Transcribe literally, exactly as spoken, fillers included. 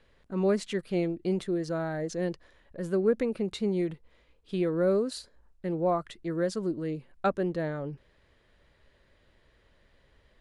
A moisture came into his eyes, and as the whipping continued, he arose and walked irresolutely up and down.